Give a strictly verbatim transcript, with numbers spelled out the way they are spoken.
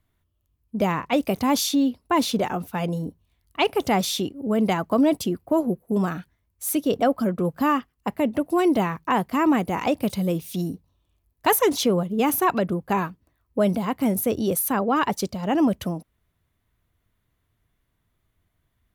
da aikata shi ba shi da amfani. Aikata shi wanda gwamnati ko hukuma suke ɗaukar doka a kan duk wanda aka kama da aikata laifi. Kasancewar ya saɓa doka, wanda hakan zai iya sawa a ci tarar mutum.